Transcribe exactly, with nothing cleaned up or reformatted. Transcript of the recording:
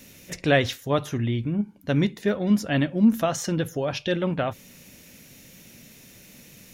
gleich vorzulegen, damit wir uns eine umfassende Vorstellung davon